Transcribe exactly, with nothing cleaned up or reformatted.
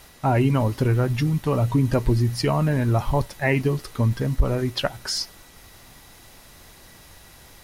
Ha inoltre raggiunto la quinta posizione nella Hot Adult Contemporary Tracks.